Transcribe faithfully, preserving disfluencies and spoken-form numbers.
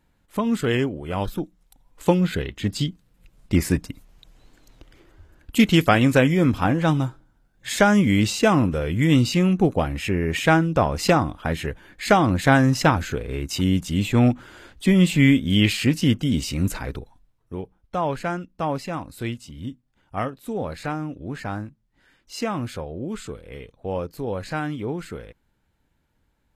风水五要素，风水之基，第四集。具体反映在运盘上呢，山与象的运星，不管是山到象还是上山下水，其吉凶均需以实际地形裁夺。如到山到象虽吉，而坐山无山，象首无水，或坐山有水，